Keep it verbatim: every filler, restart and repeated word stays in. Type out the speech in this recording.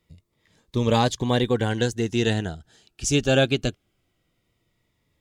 तुम राजकुमारी को ढांढस देती रहना, किसी तरह की तक